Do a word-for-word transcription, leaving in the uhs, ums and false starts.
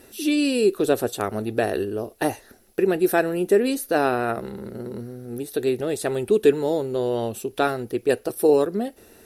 Oggi cosa facciamo di bello? Eh, prima di fare un'intervista, visto che noi siamo in tutto il mondo, su tante piattaforme,